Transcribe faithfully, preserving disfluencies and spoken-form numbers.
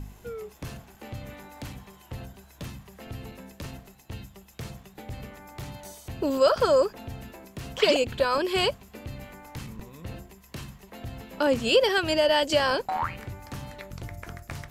वो क्या एक टाउन है? और ये रहा मेरा राजा।